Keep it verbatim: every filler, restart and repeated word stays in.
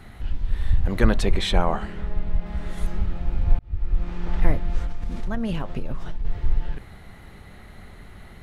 I'm gonna take a shower. All right, let me help you.